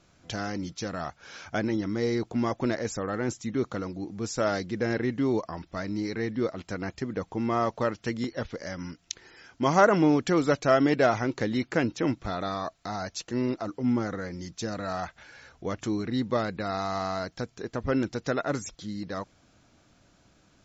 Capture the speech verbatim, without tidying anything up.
ta Nijar. A nan Yamai kuma kuna iya sauraron studio Kalangu bisa gidan rediyo amfani rediyo Alternative da kuma Kwartagi F M. Maharamu ta za ta mai da hankali kan cin fara a cikin al'ummar Nijar, wato riba da ta fannin tattalin arziki da